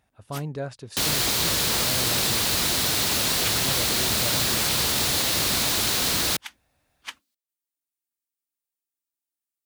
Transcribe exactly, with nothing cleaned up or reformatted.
A fine dust of